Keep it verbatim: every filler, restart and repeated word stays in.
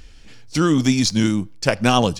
through these new technologies.